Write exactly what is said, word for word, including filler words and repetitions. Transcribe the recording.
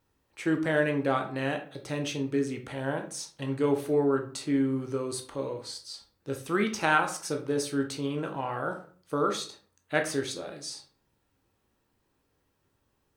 true parenting dot net, Attention Busy Parents, and go forward to those posts. The three tasks of this routine are, first, exercise.